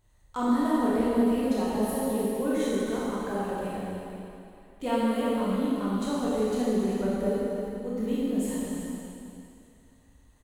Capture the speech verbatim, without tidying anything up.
आम्हाला हॉटेलमधील जागाचं किरकोळ शुल्क आकारलं गेलं, त्यामुळे आम्ही आमच्या हॉटेलच्या निवडीबद्दल उद्विग्न झालो.